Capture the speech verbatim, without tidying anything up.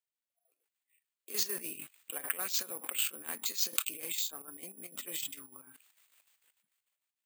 És a dir, la classe del personatge s'adquireix solament mentre es juga.